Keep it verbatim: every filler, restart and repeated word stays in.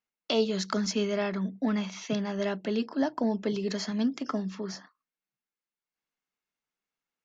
Ellos consideraron una escena de la película como peligrosamente confusa.